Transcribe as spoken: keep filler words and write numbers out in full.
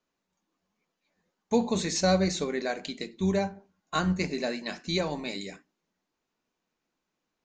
Poco se sabe sobre la arquitectura antes de la dinastía omeya.